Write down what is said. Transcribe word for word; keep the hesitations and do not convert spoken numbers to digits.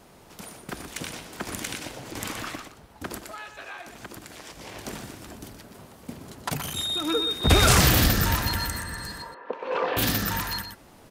President!